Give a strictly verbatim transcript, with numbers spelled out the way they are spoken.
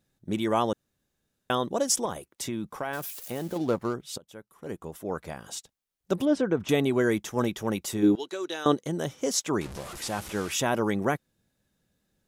Meteorologists found what it's like to craft and deliver such a critical forecast. The blizzard of January twenty twenty-two will go down in the history books after shattering records